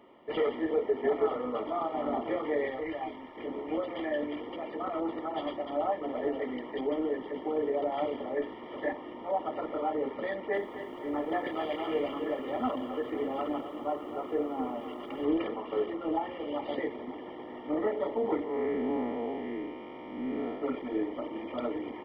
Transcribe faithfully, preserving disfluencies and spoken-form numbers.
Eso es lo que no, no, no, no, no, creo que vuelven en una semana o dos semanas a Canadá y me parece que se vuelve, se puede llegar a dar otra vez. O sea, no va a pasar Ferrari al frente, el McLaren va a ganar de la manera que ganó, me parece que la van a, va a hacer una muy haciendo el año más parejo, ¿no? No resta fútbol, pues, para